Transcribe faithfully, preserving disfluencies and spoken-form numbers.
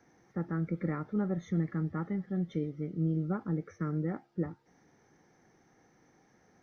È stata anche creata una versione cantata in francese, Milva Alexandra Pla.